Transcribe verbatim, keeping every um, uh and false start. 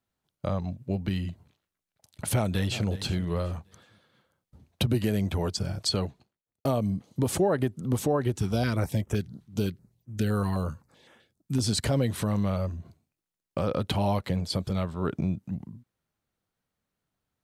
um, will be foundational, foundational. to uh, to beginning towards that. So um, before I get before I get to that, I think that that there are. This is coming from a, a, a talk and something I've written